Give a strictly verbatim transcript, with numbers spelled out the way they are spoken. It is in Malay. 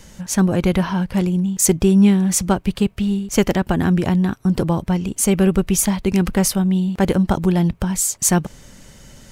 Sambut Aidilha kali ini. Sedihnya sebab P K P, saya tak dapat nak ambil anak untuk bawa balik. Saya baru berpisah dengan bekas suami pada empat bulan lepas. Sabar.